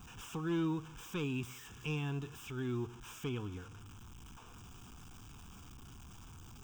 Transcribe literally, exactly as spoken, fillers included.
through faith and through failure.